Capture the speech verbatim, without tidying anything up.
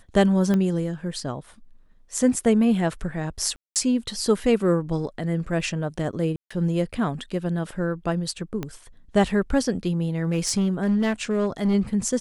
than was Amelia herself, since they may have perhaps received so favourable an impression of that lady from the account given of her by Mister Booth, that her present demeanour may seem unnatural and inconsistent